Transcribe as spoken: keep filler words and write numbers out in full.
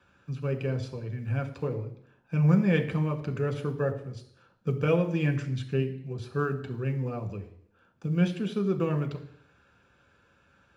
by gaslight and half toilet, and when they had come up to dress for breakfast, the bell of the entrance gate was heard to ring loudly. The mistress of the dormitory